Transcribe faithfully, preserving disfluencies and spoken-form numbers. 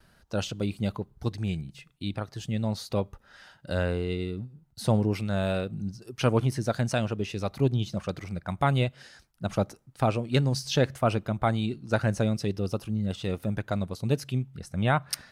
Teraz trzeba ich niejako podmienić i praktycznie non-stop są różne, przewodnicy zachęcają, żeby się zatrudnić, na przykład różne kampanie, na przykład twarzą, jedną z trzech twarzy kampanii zachęcającej do zatrudnienia się w M P K Nowosądeckim jestem ja.